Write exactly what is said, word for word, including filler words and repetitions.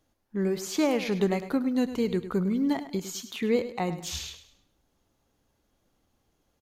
Le siège de la communauté de communes est situé à Die.